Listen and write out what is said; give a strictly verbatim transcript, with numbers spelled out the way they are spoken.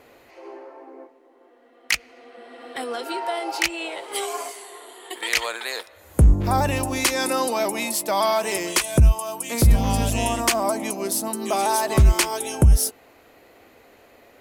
I love you, Benji. It is what it is. How did we end on where we started? And you just wanna argue with somebody.